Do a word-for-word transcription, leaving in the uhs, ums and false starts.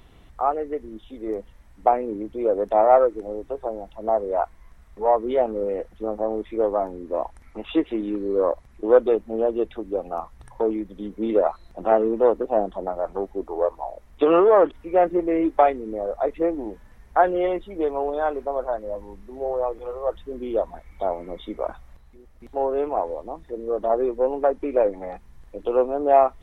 အားလည်းဒီရှိတဲ့ဘိုင်းကြီးတွေ့ရတယ်ဒါကတော့ကျွန်တော်တို့သက်ဆိုင်ရာဌာနတွေကဘော်ဘီရနဲ့ကျွန်တော်တို့ရှိတော့ပိုင်းတော့မရှိစီယူတော့ဒီဝက်တဲ့ညရချက်ထုတ်ပြန်တာခေါ်ယူတည်ပြီးတာဒါတွေတော့သက်ဆိုင်ရာဌာနကလုပ်ဖို့လိုရမှာကျွန်တော်တို့ကစီကံသေးလေးပိုင်းနေတယ်အဲ့ထဲကိုအနေရှိတယ်မဝင်ရလို့သတ်မှတ်ထားနေရဘူးလူမဝင်အောင်ကျွန်တော်တို့ကထင်းပေးရမှာတာဝန်တော့ရှိပါတယ်ဒီမိုးရင်းမှာပေါ့နော်ကျွန်တော်တို့ဒါတွေအကုန်လုံးလိုက်ပြလိုက်နေတယ်တော်တော်များများ